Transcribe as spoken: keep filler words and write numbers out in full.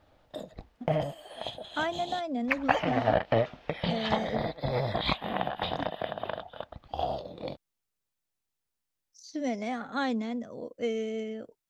Aynen aynen olur. Ee, Süvene aynen o, eee,